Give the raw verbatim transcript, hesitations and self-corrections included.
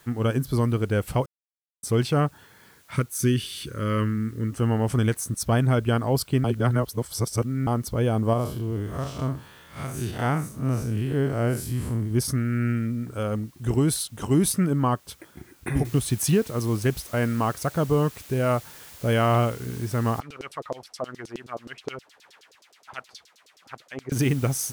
oder insbesondere der V R solcher hat sich, ähm, und wenn wir mal von den letzten zweieinhalb Jahren ausgehen, ich dachte, ob das in zwei Jahren war, ja, ja, wir wissen ähm, Größ, Größen im Markt prognostiziert, also selbst ein Mark Zuckerberg, der da ja, ich sag mal, andere Verkaufszahlen gesehen haben möchte, hat, hat eingesehen, dass